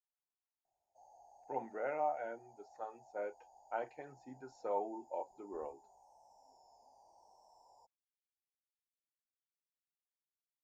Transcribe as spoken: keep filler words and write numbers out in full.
From where I am, the sun set, I can see the soul of the world.